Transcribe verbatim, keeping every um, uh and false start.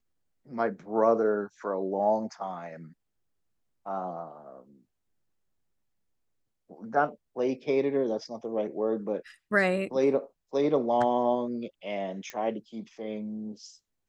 my brother for a long time um, not placated her, that's not the right word, but right. played played along and tried to keep things